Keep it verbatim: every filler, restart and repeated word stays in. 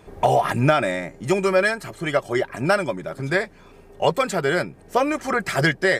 어, 안 나네. 이 정도면은 잡소리가 거의 안 나는 겁니다. 근데 어떤 차들은 썬루프를 닫을 때